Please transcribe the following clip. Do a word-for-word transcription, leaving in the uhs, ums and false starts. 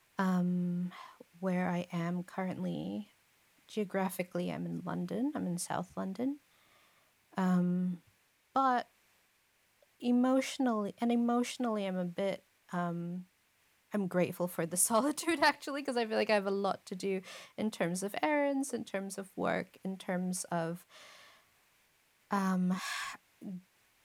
Um, where I am currently, geographically, I'm in London. I'm in South London. Um, but emotionally, and emotionally, I'm a bit, um, I'm grateful for the solitude, actually, because I feel like I have a lot to do in terms of errands, in terms of work, in terms of um,